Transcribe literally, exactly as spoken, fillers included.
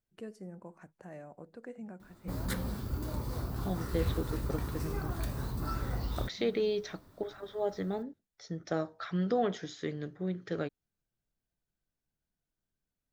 느껴지는 것 같아요. 어떻게 생각하세요? 어, 네, 저도 그렇게 생각해요. 음, 확실히 작고 사소하지만 진짜 감동을 줄 수 있는 포인트가